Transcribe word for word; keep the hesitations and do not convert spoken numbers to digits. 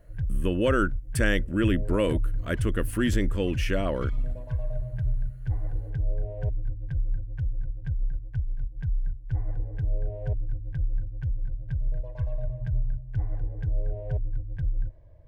The water tank really broke. I took a freezing cold shower.